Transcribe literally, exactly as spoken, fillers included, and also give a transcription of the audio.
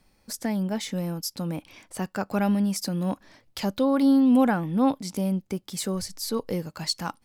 スタインが主演を務め、作家コラムニストのキャトリン・モランの自伝的小説を映画化した。